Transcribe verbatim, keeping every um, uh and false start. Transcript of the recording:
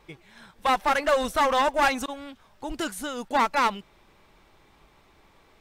Và pha đánh đầu sau đó của Anh Dũng cũng thực sự quả cảm.